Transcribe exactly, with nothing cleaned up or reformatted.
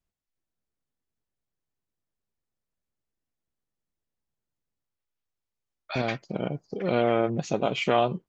Evet, evet. Ee, mesela şu an